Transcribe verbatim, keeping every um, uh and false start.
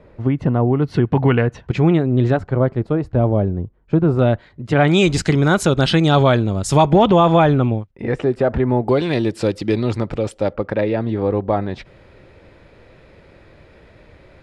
выйти на улицу и погулять. Почему не, нельзя скрывать лицо, если ты овальный? Что это за тирания и дискриминация в отношении овального? Свободу овальному! Если у тебя прямоугольное лицо, тебе нужно просто по краям его рубаночку.